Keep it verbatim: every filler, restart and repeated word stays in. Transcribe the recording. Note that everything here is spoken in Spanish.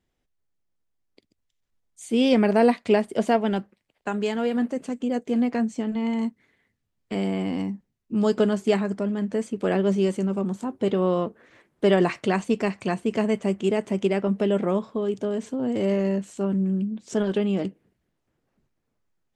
Sí, en verdad las clases, o sea, bueno, también obviamente Shakira tiene canciones eh, muy conocidas actualmente, si por algo sigue siendo famosa, pero, pero las clásicas, clásicas de Shakira, Shakira con pelo rojo y todo eso, eh, son, son otro nivel.